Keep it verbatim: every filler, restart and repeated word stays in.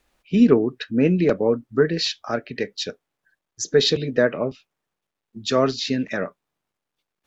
He wrote mainly about British architecture, especially that of the Georgian era.